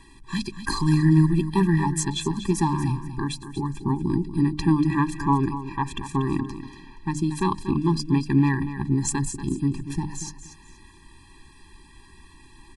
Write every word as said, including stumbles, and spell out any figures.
I declare nobody ever had such luck as I, burst forth Roland, in a tone half comic, half defiant, as he felt he must make a merit of necessity and confess.